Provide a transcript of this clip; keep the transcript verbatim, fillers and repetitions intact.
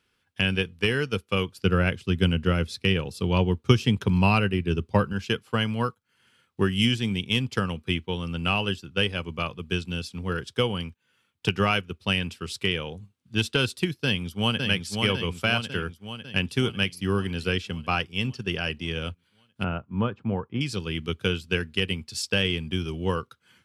and that they're the folks that are actually going to drive scale. So while we're pushing commodity to the partnership framework, we're using the internal people and the knowledge that they have about the business and where it's going to drive the plans for scale. This does two things. One, it makes scale go faster, and two, it makes the organization buy into the idea uh, much more easily because they're getting to stay and do the work